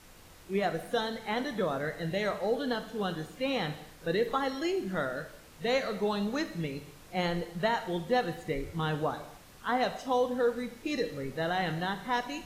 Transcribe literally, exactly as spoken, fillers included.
We have a son and a daughter, and they are old enough to understand, but if I leave her, they are going with me, and that will devastate my wife. I have told her repeatedly that I am not happy